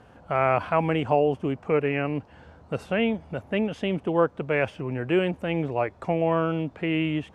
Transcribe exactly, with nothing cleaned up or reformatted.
uh, how many holes do we put in. The thing, the thing that seems to work the best is when you're doing things like corn, peas,